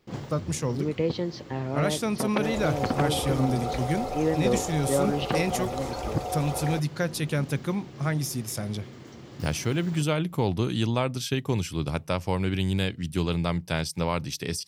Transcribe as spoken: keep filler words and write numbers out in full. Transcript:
atlatmış olduk. Araç tanıtımlarıyla başlayalım dedik bugün. Ne düşünüyorsun? En çok tanıtıma dikkat çeken takım hangisiydi sence? Ya şöyle bir güzellik oldu. Yıllardır şey konuşuluyordu. Hatta Formula birin yine videolarından bir tanesinde vardı. İşte eski